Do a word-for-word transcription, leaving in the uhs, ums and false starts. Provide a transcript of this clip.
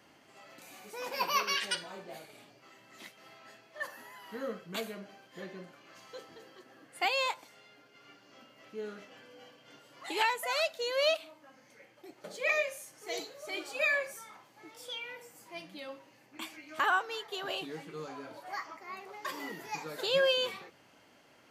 Here, make him. Make him. Say it. Here. You gotta say it, Kiwi. Cheers. Say, say cheers. Cheers. Thank you. How about me, Kiwi? Cheers, go like this. Kiwi.